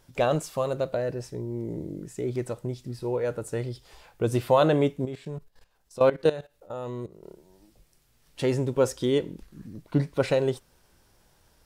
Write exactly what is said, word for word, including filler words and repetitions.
ganz vorne dabei, deswegen sehe ich jetzt auch nicht, wieso er tatsächlich plötzlich vorne mitmischen sollte. Ähm, Jason Dubasquet gilt wahrscheinlich